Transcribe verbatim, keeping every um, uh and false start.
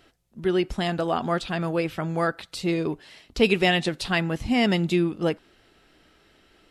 really planned a lot more time away from work to take advantage of time with him and do like